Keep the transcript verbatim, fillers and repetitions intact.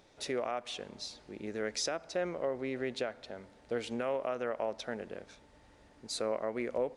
two options. We either accept him or we reject him. There's no other alternative. And so are we open